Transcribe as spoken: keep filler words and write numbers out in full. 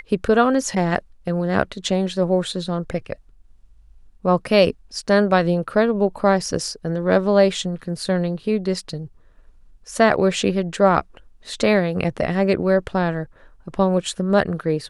He put on his hat and went out to change the horses on picket, while Kate, stunned by the incredible crisis and the revelation concerning Hugh Diston, sat where she had dropped, staring at the agate ware platter upon which the mutton grease